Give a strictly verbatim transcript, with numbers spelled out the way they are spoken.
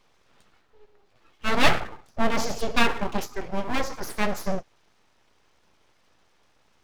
Ara, la necessitat d'aquestes regles es fan sentir.